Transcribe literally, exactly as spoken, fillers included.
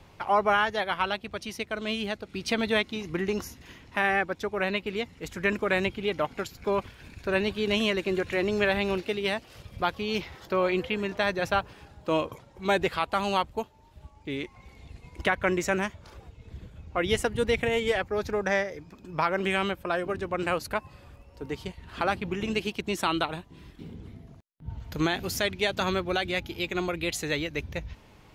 और बढ़ाया जाएगा। हालांकि पच्चीस एकड़ में ही है, तो पीछे में जो है कि बिल्डिंग्स हैं बच्चों को रहने के लिए, स्टूडेंट को रहने के लिए, डॉक्टर्स को तो रहने की नहीं है, लेकिन जो ट्रेनिंग में रहेंगे उनके लिए है। बाकी तो एंट्री मिलता है जैसा, तो मैं दिखाता हूँ आपको कि क्या कंडीशन है। और ये सब जो देख रहे हैं ये अप्रोच रोड है, भागन भीगा में फ्लाईओवर जो बन रहा है उसका। तो देखिए, हालांकि बिल्डिंग देखिए कितनी शानदार है। तो मैं उस साइड गया तो हमें बोला गया कि एक नंबर गेट से जाइए, देखते हैं।